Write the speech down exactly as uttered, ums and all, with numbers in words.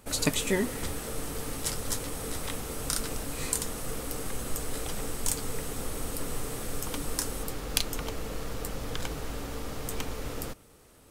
texture.